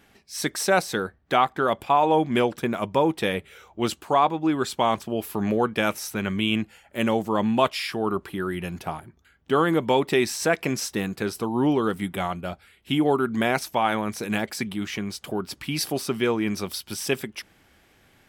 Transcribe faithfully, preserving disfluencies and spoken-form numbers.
successor, Doctor Apollo Milton Obote, was probably responsible for more deaths than Amin and over a much shorter period in time. During Obote's second stint as the ruler of Uganda, he ordered mass violence and executions towards peaceful civilians of specific